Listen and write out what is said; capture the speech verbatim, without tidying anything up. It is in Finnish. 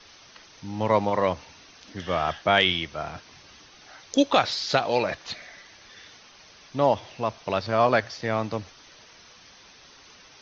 Moro moro. Hyvää päivää. Kukas sä olet? No, Lappalaisen Aleksi Aanto.